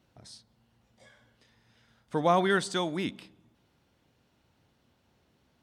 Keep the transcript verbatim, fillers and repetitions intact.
us. For while we are still weak,